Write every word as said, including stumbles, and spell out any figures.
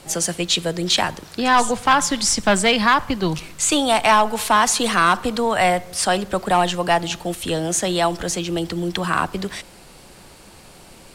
socioafetiva do enteado. E é algo fácil de se fazer e rápido? Sim, é, é algo fácil e rápido, é só ele procurar um advogado de confiança e é um procedimento muito rápido.